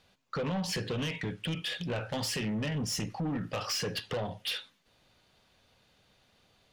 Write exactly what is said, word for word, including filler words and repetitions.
Comment s'étonner que toute la pensée humaine s'écoule par cette pente?